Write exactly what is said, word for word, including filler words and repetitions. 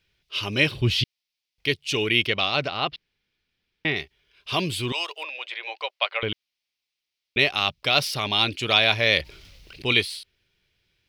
हमें खुशी कि चोरी के बाद आप हैं। हम जरूर उन मुजरिमों को पकड़ लेंगे ने आपका सामान चुराया है। पुलिस